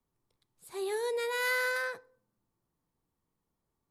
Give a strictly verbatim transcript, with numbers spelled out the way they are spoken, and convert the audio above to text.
さようなら。